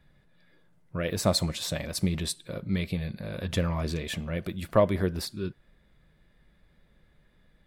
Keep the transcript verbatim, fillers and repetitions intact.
right? It's not so much a saying. That's me just uh, making a, a generalization, right? But you've probably heard this. The,